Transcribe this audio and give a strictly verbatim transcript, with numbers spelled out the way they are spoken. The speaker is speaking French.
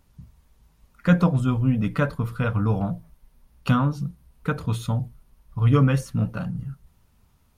quatorze rue des quatre Frères Laurent, quinze, quatre cents, Riomès-Montagne